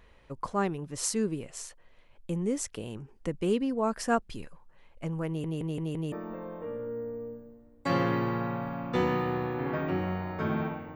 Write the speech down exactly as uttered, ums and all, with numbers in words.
climbing Vesuvius. In this game, the baby walks up you, and when you need, need, need, need